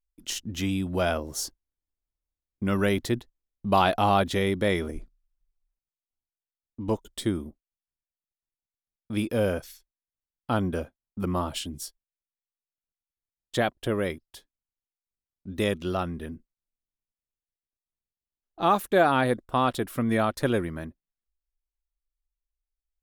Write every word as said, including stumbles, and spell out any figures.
H G Wells. Narrated by R J Bailey. Book two. The Earth Under the Martians. Chapter eight. Dead London. After I had parted from the artillerymen,